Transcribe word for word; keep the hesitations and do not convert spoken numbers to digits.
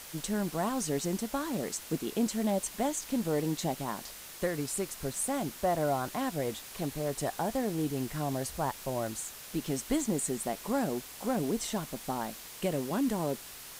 You turn browsers into buyers with the Internet's best converting checkout. thirty-six percent better on average compared to other leading commerce platforms. Because businesses that grow, grow with Shopify. Get a one dollar